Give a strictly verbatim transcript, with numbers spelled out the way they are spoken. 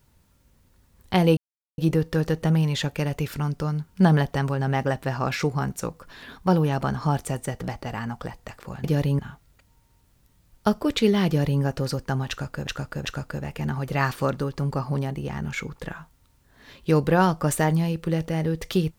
Elég időt töltöttem én is a keleti fronton, nem lettem volna meglepve, ha a suhancok valójában harcedzett veteránok lettek volna. A kocsi lágyan ringatozott a macskaköveken, ahogy ráfordultunk a Hunyadi János útra. Jobbra a kaszárnya épülete előtt két